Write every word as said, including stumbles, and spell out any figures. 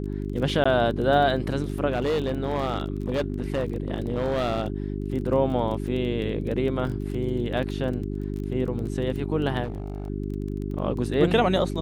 يا باشا ده ده انت لازم تتفرج عليه لان هو بجد فاجر. يعني هو في دراما، في جريمة، في اكشن، في رومانسية، في كل حاجة. اه جزئين. بيتكلم عن ايه اصلا؟